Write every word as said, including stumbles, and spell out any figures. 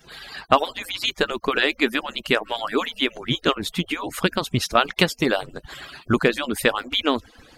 a rendu visite à nos collègues Véronique Herman et Olivier Mouly dans le studio Fréquence Mistral Castellane. L'occasion de faire un bilan